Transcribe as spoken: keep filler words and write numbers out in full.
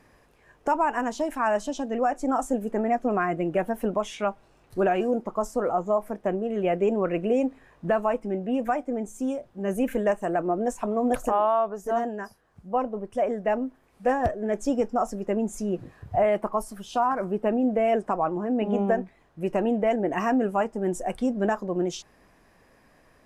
طبعا انا شايفه على الشاشه دلوقتي نقص الفيتامينات والمعادن، جفاف البشره والعيون، تكسر الاظافر، تنميل اليدين والرجلين، ده فيتامين بي. فيتامين سي نزيف اللثه، لما بنصحى من النوم نغسل اه سناننا برضو بتلاقي الدم، ده نتيجه نقص فيتامين سي. آه تقصف الشعر. فيتامين د طبعا مهم جدا. مم. فيتامين د من اهم الفيتامينز، اكيد بناخده من الشمس.